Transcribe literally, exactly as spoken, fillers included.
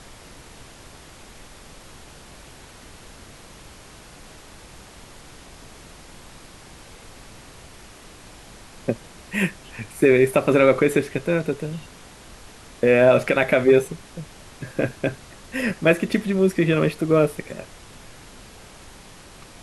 Você está fazendo alguma coisa, você fica. Tan, tan, tan. É, ela fica na cabeça. Mas que tipo de música geralmente tu gosta, cara?